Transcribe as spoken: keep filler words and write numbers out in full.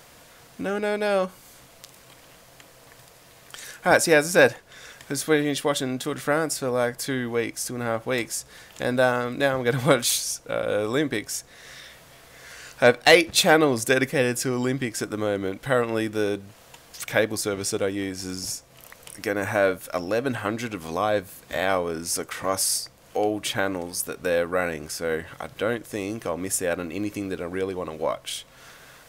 No, no, no. Alright, so yeah, as I said, I just finished watching Tour de France for like two weeks, two and a half weeks, and um, now I'm going to watch uh, Olympics. I have eight channels dedicated to Olympics at the moment. Apparently the cable service that I use is going to have eleven hundred of live hours across all channels that they're running, so I don't think I'll miss out on anything that I really want to watch.